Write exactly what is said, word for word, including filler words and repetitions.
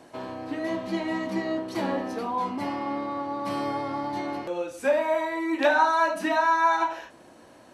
偏偏的偏叫吗？有谁的家？